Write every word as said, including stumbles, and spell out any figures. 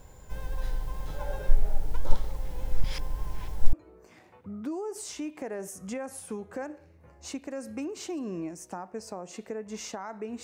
Duas xícaras de açúcar, xícaras bem cheinhas, tá, pessoal? Xícara de chá bem